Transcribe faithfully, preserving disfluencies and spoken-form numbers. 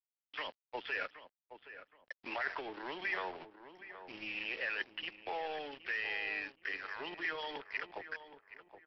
Trump, o sea, Trump, o sea, Trump. Marco Rubio, Rubio y el equipo de, de Rubio,